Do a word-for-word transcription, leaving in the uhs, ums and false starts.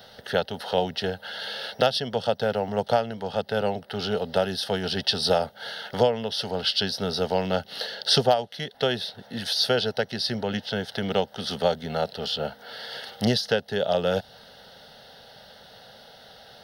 kwiatów w hołdzie naszym bohaterom, lokalnym bohaterom, którzy oddali swoje życie za wolną Suwalszczyznę, za wolne Suwałki. To jest w sferze takiej symbolicznej w tym roku z uwagi na to, że niestety, ale